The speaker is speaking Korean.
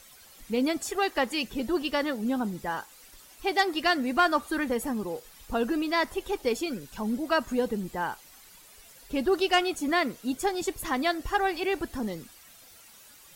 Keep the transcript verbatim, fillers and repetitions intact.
내년 칠월까지 계도 기간을 운영합니다. 해당 기간 위반 업소를 대상으로 벌금이나 티켓 대신 경고가 부여됩니다. 계도 기간이 지난 이천이십사 년 팔월 일일부터는